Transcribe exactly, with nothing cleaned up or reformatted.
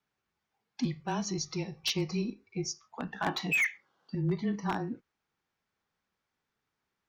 Die Basis der Ceti ist quadratisch, der Mittelteil